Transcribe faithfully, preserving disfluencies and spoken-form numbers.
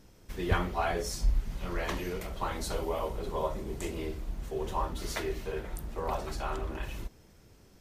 the young players around you are playing so well as well. I think we've been here four times this year for, for Rising Star nomination.